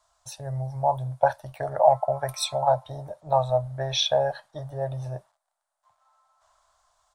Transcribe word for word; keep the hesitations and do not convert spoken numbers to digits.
C'est le mouvement d'une particule en convection rapide dans un bécher idéalisé.